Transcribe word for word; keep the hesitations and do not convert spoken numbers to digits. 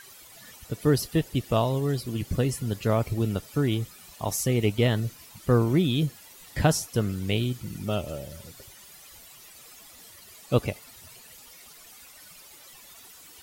The first fifty followers will be placed in the draw to win the free, I'll say it again, free custom-made mug. Okay.